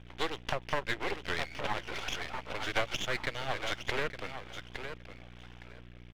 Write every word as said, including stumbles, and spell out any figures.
would have probably would have been, because he'd have taken out, it was a clip, and it was a clip, and